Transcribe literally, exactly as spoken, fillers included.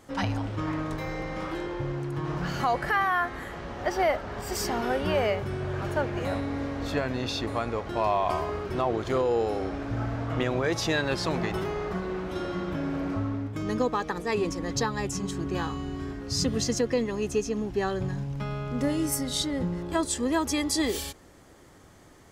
哎呦，好看啊，而且是小荷叶，好特别哦。既然你喜欢的话，那我就勉为其难的送给你。能够把挡在眼前的障碍清除掉，是不是就更容易接近目标了呢？你的意思是要除掉监制？